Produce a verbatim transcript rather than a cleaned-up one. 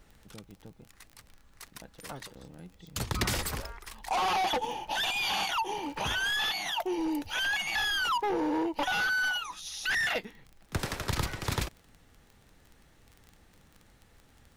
It's okay, it's okay. Baca, baca, right there. Oh! Oh! Shit!